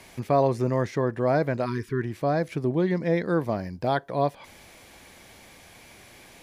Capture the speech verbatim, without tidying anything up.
and follows the North Shore Drive and I thirty-five to the William A. Irvine, docked off